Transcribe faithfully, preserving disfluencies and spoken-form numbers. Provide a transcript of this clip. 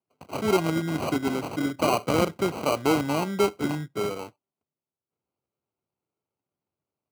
furono l'inizio delle ostilità aperte tra Belmondo e l'impero.